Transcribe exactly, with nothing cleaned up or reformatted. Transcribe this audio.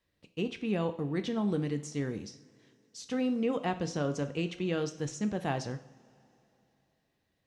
H B O Original Limited Series. Stream new episodes of H B O's The Sympathizer